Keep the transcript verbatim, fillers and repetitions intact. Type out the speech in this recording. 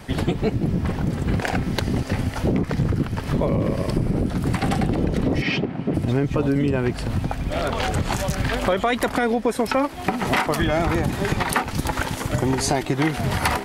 Oh. Il n'y a même pas deux mille avec ça. Il paraît que t'as pris un gros poisson-chat? Pas vu là, oui. mille cinq et deux.